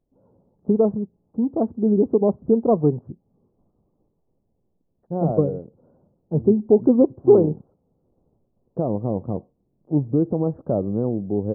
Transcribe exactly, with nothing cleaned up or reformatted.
Quem tu acha, quem tu acha que deveria ser o nosso centroavante? Cara... A gente tem poucas opções. Calma, calma, calma. Os dois estão machucados, né? O Borré